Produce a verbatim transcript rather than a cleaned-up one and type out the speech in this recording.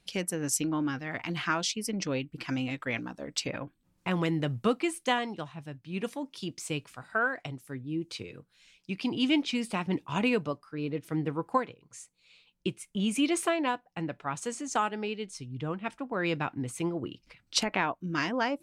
kids as a single mother and how she's enjoyed becoming a grandmother too. And when the book is done, you'll have a beautiful keepsake for her and for you too. You can even choose to have an audiobook created from the recordings. It's easy to sign up and the process is automated so you don't have to worry about missing a week. Check out My Life